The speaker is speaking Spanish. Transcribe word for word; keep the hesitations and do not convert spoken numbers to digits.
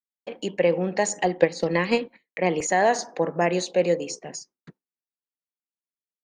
y preguntas al personaje realizadas por varios periodistas.